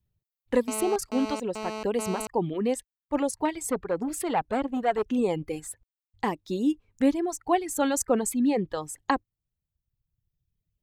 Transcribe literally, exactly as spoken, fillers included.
Revisemos juntos los factores más comunes por los cuales se produce la pérdida de clientes. Aquí veremos cuáles son los conocimientos,